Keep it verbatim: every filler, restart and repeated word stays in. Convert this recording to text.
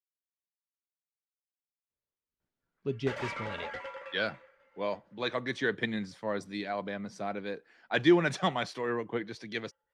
legit this millennium. Yeah. Well, Blake, I'll get your opinions as far as the Alabama side of it. I do want to tell my story real quick just to give us